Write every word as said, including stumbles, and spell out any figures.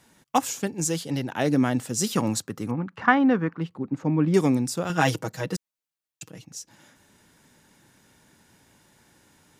Oft finden sich in den allgemeinen Versicherungsbedingungen keine wirklich guten Formulierungen zur Erreichbarkeit des Sprechens.